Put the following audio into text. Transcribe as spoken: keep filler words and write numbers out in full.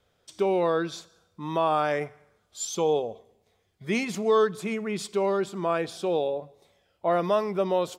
restores my soul. These words, he restores my soul, are among the most